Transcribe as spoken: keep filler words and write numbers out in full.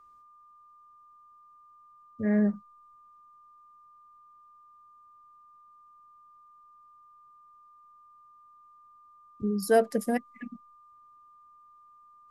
مم. بالظبط فهمت.